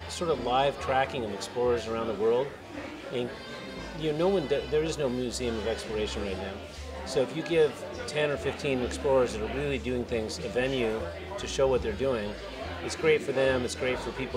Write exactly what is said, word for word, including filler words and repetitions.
sort of live tracking of explorers around the world. And, you know, no one, there is no museum of exploration right now. So if you give ten or fifteen explorers that are really doing things a venue to show what they're doing, it's great for them, it's great for people